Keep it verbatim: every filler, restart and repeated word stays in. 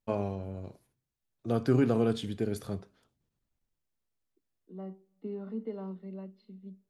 Euh, la théorie de la relativité restreinte. La théorie de la relativité.